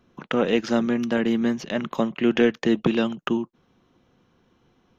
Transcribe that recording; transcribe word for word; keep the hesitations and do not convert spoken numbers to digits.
The doctor examined the remains and concluded they belonged to